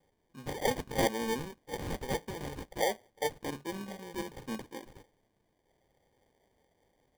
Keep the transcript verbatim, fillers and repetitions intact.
Die Ausgrabungen erschlossen den Verkauf auf dem umliegenden Friedhof.